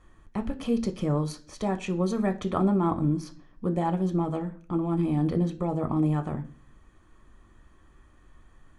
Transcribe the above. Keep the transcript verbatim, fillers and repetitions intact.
Epiketokil's statue was erected on the mountains, with that of his mother on one hand and his brother on the other.